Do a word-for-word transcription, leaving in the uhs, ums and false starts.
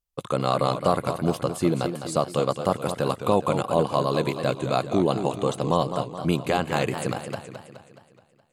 jotka naaraan tarkat mustat silmät saattoivat tarkastella kaukana alhaalla levittäytyvää kullanhohtoista maalta minkään häiritsemättä.